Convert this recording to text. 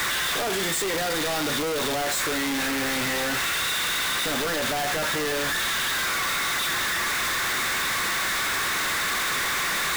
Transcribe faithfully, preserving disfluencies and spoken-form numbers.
Well, as you can see, it hasn't gone to blue or black screen or anything here. I'm going to bring it back up here.